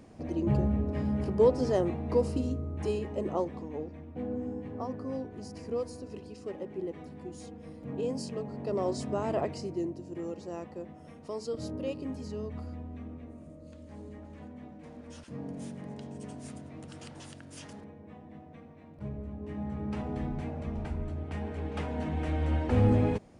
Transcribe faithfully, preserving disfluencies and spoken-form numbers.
drinken. Verboden zijn koffie, thee en alcohol. Alcohol is het grootste vergif voor epilepticus. Eén slok kan al zware accidenten veroorzaken. Vanzelfsprekend is ook